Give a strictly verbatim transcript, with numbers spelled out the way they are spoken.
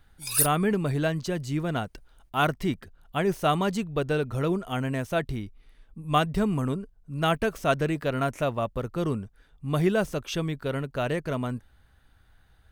ग्रामीण महिलांच्या जीवनात आर्थिक आणि सामाजिक बदल घडवून आणण्यासाठी माध्यम म्हणून नाटक सादरीकरणाचा वापर करून महिला सक्षमीकरण कार्यक्रमां